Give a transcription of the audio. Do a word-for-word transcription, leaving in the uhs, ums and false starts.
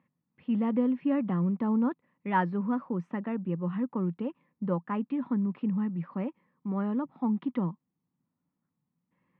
ফিলাডেলফিয়াৰ ডাউনটাউনত ৰাজহুৱা শৌচাগাৰ ব্যৱহাৰ কৰোঁতে ডকাইতিৰ সন্মুখীন হোৱাৰ বিষয়ে মই অলপ শংকিত।